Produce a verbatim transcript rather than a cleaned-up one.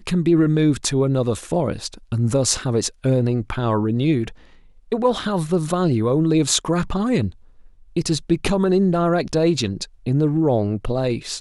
can be removed to another forest and thus have its earning power renewed, it will have the value only of scrap iron. It has become an indirect agent in the wrong place.